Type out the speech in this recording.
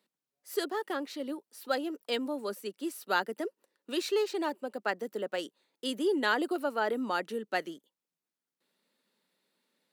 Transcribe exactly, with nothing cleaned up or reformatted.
శుభాకాంక్షలు స్వయం ఎమ్ఒఒసికి స్వాగతం విశ్లేషణాత్మక పద్ధతులపై ఇది నాలుగవ వారం మాడ్యూల్ పది.